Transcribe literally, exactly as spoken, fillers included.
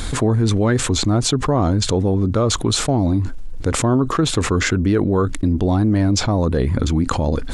For his wife was not surprised, although the dusk was falling, that Farmer Christopher should be at work in Blind Man's Holiday, as we call it.